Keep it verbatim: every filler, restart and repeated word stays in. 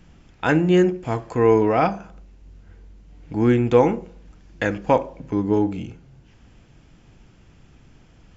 Onion Pakora Gyudon and Pork Bulgogi